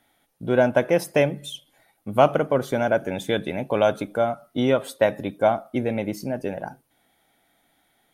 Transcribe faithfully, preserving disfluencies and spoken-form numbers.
Durant aquest temps, va proporcionar atenció ginecològica i obstètrica i de medicina general.